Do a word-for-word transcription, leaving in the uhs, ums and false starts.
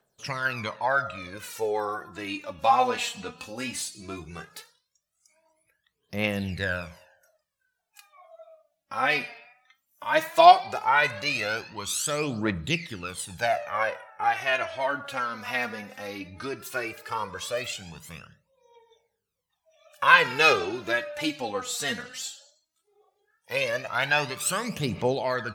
trying to argue for the abolish the police movement. And uh, I I thought the idea was so ridiculous that I, I had a hard time having a good faith conversation with them. I know that people are sinners. And I know that some people are the